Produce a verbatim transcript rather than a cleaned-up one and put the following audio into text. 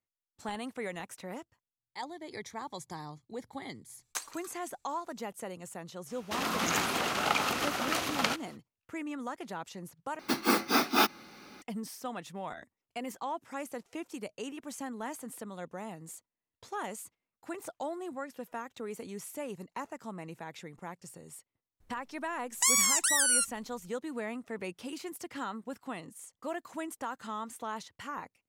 Planning for your next trip? Elevate your travel style with Quince. Quince has all the jet-setting essentials you'll want. Like European linen, premium luggage options, butter, and so much more. And is all priced at fifty to eighty percent less than similar brands. Plus, Quince only works with factories that use safe and ethical manufacturing practices. Pack your bags with high-quality essentials you'll be wearing for vacations to come with Quince. Go to quince.com slash pack